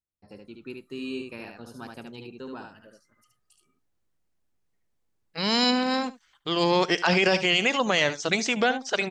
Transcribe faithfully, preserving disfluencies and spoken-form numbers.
ChatGPT kayak atau semacamnya gitu bang. Hmm, lu eh, akhir-akhir ini lumayan sering sih Bang, sering